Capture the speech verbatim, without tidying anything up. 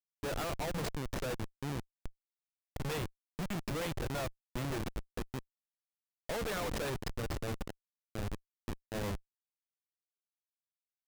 I almost feel excited to me. We can drink enough beer. The only thing I would say is